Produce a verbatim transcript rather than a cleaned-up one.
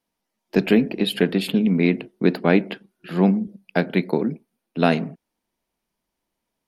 The drink is traditionally made with white rum agricole, lime.